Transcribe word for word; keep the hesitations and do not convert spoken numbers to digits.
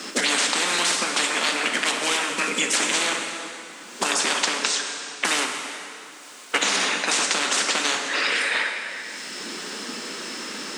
Wir stehen mussten wegen einem überholenden I C E, weil sie auf dem... Das ist dann das kleine...